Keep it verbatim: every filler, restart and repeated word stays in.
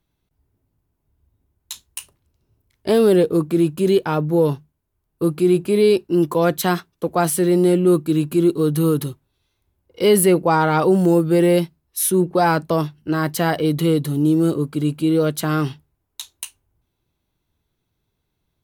Enwere okirikiri abụọ, okirikiri nke ọcha tụkwasịrị n'elu okirikiri odo odo. Ezekwara ụmụ obere square atọ na-acha edo edo n'ime okirikiri ọcha ahụ.